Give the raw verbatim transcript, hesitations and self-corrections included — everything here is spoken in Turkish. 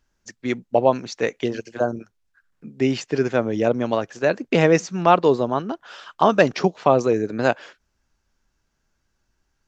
Bir babam işte gelirdi falan, değiştirirdi falan, böyle yarım yamalak izlerdik. Bir hevesim vardı o zamanlar. Ama ben çok fazla izledim. Mesela